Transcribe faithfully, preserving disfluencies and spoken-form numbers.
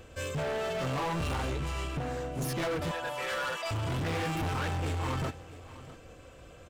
The long night, the skeleton in the mirror, the man behind me on the